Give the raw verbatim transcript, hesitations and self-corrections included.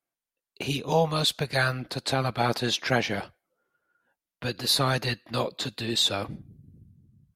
He almost began to tell about his treasure, but decided not to do so.